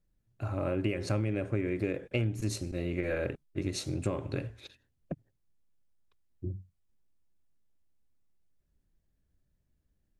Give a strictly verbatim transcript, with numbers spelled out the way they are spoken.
呃脸上面呢会有一个 M 字形的一个一个形状，对。嗯